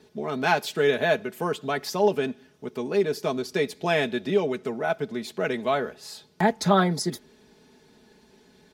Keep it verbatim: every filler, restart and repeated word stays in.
More on that straight ahead. But first, Mike Sullivan with the latest on the state's plan to deal with the rapidly spreading virus. At times, it